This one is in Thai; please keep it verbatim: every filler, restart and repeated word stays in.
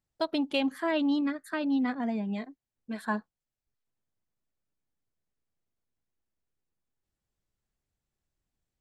ต้องเป็นเกมค่ายนี้นะค่ายนี้นะอะไรอย่างเงี้ยไหมคะ